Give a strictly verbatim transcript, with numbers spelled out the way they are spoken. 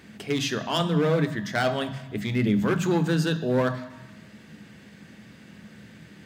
in case you're on the road, if you're traveling, if you need a virtual visit, or